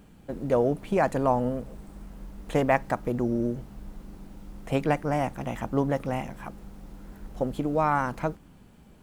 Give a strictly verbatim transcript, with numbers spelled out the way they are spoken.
เดี๋ยวพี่อาจจะลอง playback กลับไปดูเทคแรกๆก็ได้ครับรูปแรกๆครับผมคิดว่าถ้า